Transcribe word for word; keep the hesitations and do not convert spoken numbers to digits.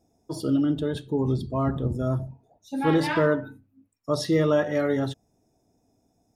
Mills Elementary School is part of the Phillipsburg, Osceola area.